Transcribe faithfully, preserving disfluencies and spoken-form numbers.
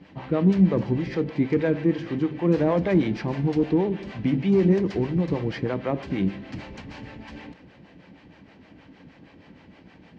Upcoming বা ভবিষ্যৎ ক্রিকেটারদের সুযোগ করে দেওয়াটাই সম্ভবত বিপিএল এর অন্যতম সেরা প্রাপ্তি।